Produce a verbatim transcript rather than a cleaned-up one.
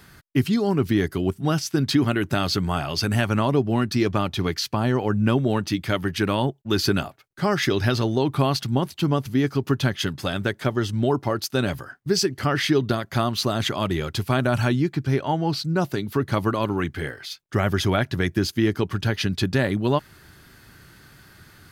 If you own a vehicle with less than two hundred thousand miles and have an auto warranty about to expire or no warranty coverage at all, listen up. CarShield has a low-cost month-to-month vehicle protection plan that covers more parts than ever. Visit carshield.com slash audio to find out how you could pay almost nothing for covered auto repairs. Drivers who activate this vehicle protection today will...